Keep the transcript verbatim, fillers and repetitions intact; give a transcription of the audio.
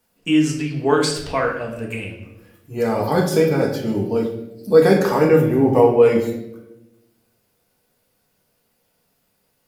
is the worst part of the game. Yeah, I'd say that too. Like, like I kind of knew about like